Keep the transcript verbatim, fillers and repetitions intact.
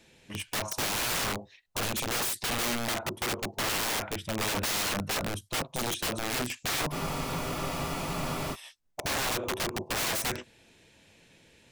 espacial, a gente vê isso também na cultura popular, a questão da, da, dos, tanto dos Estados Unidos quanto a cultura popular sempre